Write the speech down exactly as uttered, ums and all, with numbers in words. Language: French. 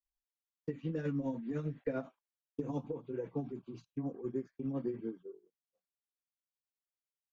C'est finalement Bianca qui remporte la compétition au détriment des deux autres.